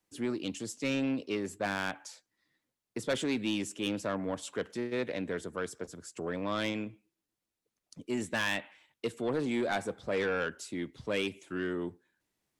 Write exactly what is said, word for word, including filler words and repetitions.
really interesting is that, especially these games are more scripted and there's a very specific storyline, is that it forces you as a player to play through